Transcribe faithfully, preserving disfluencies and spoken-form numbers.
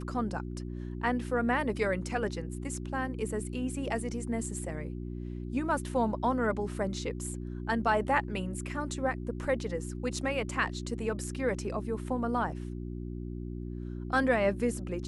conduct, and for a man of your intelligence, this plan is as easy as it is necessary. You must form honourable friendships, and by that means counteract the prejudice which may attach to the obscurity of your former life." Andrea visibly